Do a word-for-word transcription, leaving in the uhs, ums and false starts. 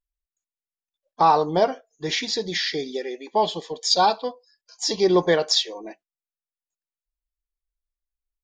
Palmer decise di scegliere il riposo forzato anziché l'operazione.